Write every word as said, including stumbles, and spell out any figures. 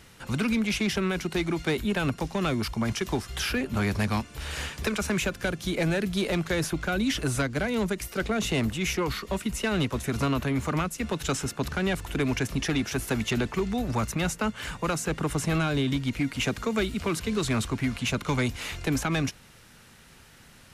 W drugim dzisiejszym meczu tej grupy Iran pokonał już Kubańczyków trzy do jednego. Tymczasem siatkarki Energii M K S-u Kalisz zagrają w Ekstraklasie. Dziś już oficjalnie potwierdzono tę informację podczas spotkania, w którym uczestniczyli przedstawiciele klubu, władz miasta oraz Profesjonalnej Ligi Piłki Siatkowej i Polskiego Związku Piłki Siatkowej. Tym samym